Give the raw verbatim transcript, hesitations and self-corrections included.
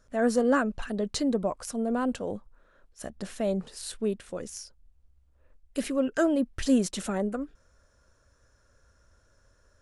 "There is a lamp and a tinder-box on the mantel," said the faint, sweet voice. "If you will only please to find them."